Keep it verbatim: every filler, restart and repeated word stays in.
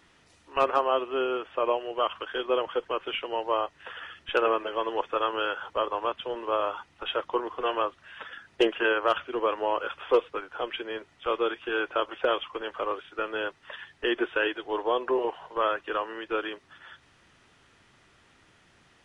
من هم عرض سلام و وقت بخیر دارم خدمت شما و شنوندگان محترم برنامه‌تون و تشکر میکنم از اینکه وقتی رو بر ما اختصاص دادید. همچنین جا داره که تبریک عرض کنیم فرارسیدن عید سعید قربان رو و گرامی می‌داریم